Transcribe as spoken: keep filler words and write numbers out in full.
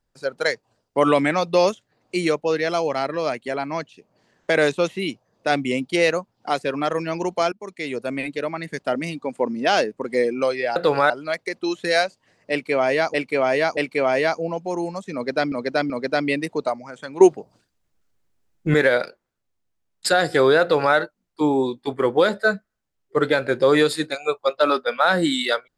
hacer tres, por lo menos dos, y yo podría elaborarlo de aquí a la noche. Pero eso sí, también quiero hacer una reunión grupal porque yo también quiero manifestar mis inconformidades, porque lo ideal Tomar. no es que tú seas el que vaya, el que vaya, el que vaya uno por uno, sino que también, que también, que también discutamos eso en grupo. Mira, sabes que voy a tomar tu, tu propuesta, porque ante todo yo sí tengo en cuenta a los demás y a mí